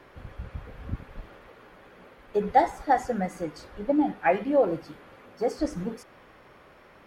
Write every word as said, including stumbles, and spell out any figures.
It thus has a message, even an ideology, just as books